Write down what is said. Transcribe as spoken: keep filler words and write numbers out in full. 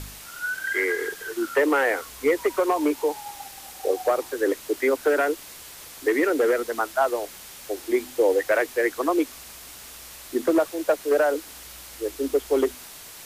que el tema y es económico por parte del Ejecutivo Federal, debieron de haber demandado conflicto de carácter económico. Y entonces la Junta Federal de Asuntos